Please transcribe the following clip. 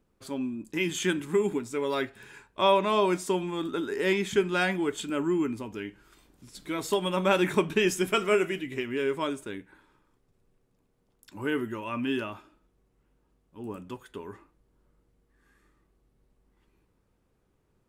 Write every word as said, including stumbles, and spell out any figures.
some ancient ruins. They were like, oh no, it's some ancient language in a ruin or something. It's gonna summon a magical beast. It felt very video game. Yeah, you find this thing. Oh, here we go, Amiya. Oh, a doctor.